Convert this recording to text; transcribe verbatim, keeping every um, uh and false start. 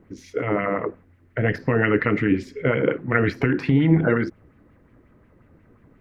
uh, and exploring other countries. Uh, when I was thirteen, I was